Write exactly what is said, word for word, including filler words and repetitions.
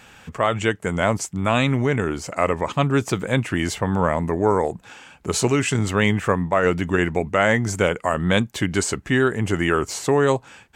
The project announced nine winners out of hundreds of entries from around the world. The solutions range from biodegradable bags that are meant to disappear into the Earth's soil